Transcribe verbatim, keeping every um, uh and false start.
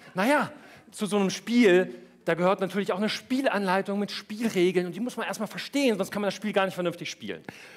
Naja, zu so einem Spiel, da gehört natürlich auch eine Spielanleitung mit Spielregeln und die muss man erstmal verstehen, sonst kann man das Spiel gar nicht vernünftig spielen.